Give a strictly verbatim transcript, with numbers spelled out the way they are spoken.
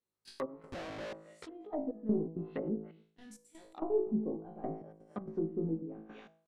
Please let us know what you think and tell other people about us on social media.